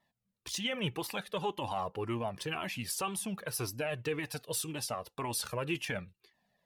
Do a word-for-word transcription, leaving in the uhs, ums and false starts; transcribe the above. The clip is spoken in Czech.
Příjemný poslech tohoto hápodu vám přináší Samsung S S D devět set osmdesát Pro s chladičem.